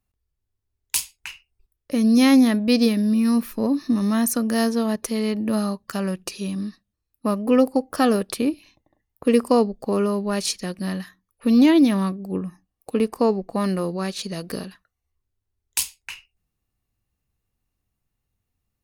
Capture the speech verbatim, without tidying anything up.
Ennyaanya bbiri emmyufu mu maaso gaazo wateereddwawo kkaloti emu. Waggulu ku kkaloti kuliko obukoola obwa kiragala. Ku nnyaanya waggulu kuliko obukondo obwa kiragala.